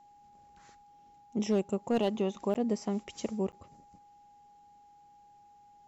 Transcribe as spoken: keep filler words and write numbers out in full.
джой какой радиус города санкт петербург